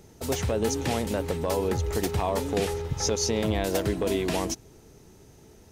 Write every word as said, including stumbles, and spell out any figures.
Established by this point that the bow is pretty powerful, so seeing as everybody wants